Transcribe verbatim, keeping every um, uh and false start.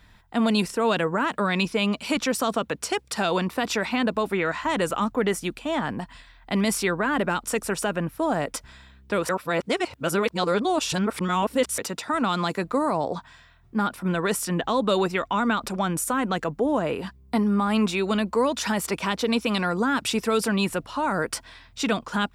And when you throw at a rat or anything, hitch yourself up a tiptoe and fetch your hand up over your head as awkward as you can, and miss your rat about six or seven foot. Throw your friend lotion from office to turn on like a girl, not from the wrist and elbow with your arm out to one side like a boy. And mind you, when a girl tries to catch anything in her lap, she throws her knees apart. She don't clap